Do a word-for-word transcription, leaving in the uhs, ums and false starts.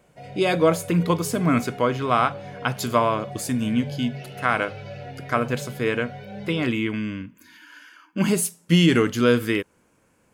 E agora você tem toda semana, você pode ir lá ativar o sininho que, cara, cada terça-feira tem ali um, um respiro de leveza.